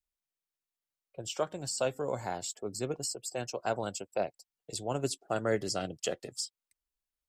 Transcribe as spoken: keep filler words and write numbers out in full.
Constructing a cipher or hash to exhibit a substantial avalanche effect is one of its primary design objectives.